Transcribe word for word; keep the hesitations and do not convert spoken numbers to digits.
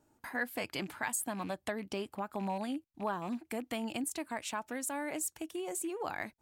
Perfect. Impress them on the third date guacamole? Well, good thing Instacart shoppers are as picky as you are.